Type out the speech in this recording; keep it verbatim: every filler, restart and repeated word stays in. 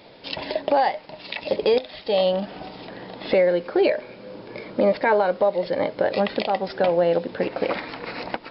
But it is staying fairly clear. I mean, it's got a lot of bubbles in it, but once the bubbles go away, it'll be pretty clear.